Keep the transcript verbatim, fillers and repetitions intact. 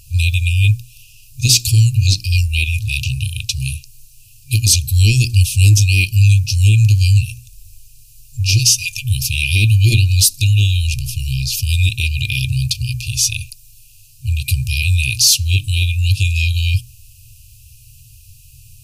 ninety-nine, this card was already legendary to me. It was a girl that my friends and I only dreamed of owning. Just like the Griffey, I had to wait almost thirty years before I was finally able to add one to my P C. When you combine that sweet red and Ricky logo